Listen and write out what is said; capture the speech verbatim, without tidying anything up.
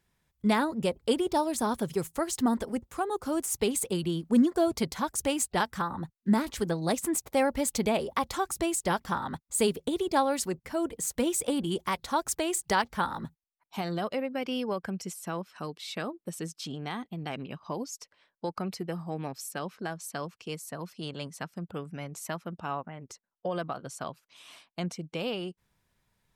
Now get eighty dollars off of your first month with promo code space eighty when you go to Talkspace dot com. Match with a licensed therapist today at Talkspace dot com. Save eighty dollars with code space eighty at Talkspace dot com. Hello, everybody. Welcome to Self-Help Show. This is Gina, and I'm your host. Welcome to the home of self-love, self-care, self-healing, self-improvement, self-empowerment, all about the self. And today,